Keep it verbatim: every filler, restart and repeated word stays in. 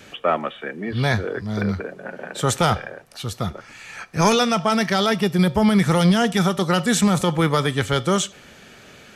μπροστά μας εμείς. Ναι, ε, ναι, ναι. Ε, σωστά, ε, σωστά. Ναι. Όλα να πάνε καλά και την επόμενη χρονιά και θα το κρατήσουμε αυτό που είπατε και φέτος.